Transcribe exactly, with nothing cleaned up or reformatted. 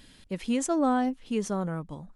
If he is alive, he is honorable.